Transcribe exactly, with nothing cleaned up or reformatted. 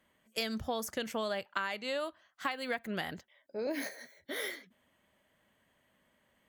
impulse control like I do, highly recommend. Ooh.